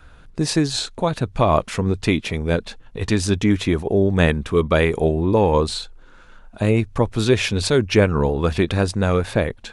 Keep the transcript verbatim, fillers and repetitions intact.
This is quite apart from the teaching that it is the duty of all men to obey all laws, a proposition so general that it has no effect.